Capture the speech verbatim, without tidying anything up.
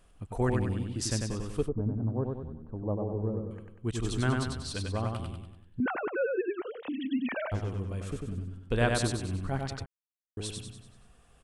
Accordingly, he sent both footmen and horsemen to level the road, which was mountainous and rocky, not over by footmen, but absolutely impractical for horsemen.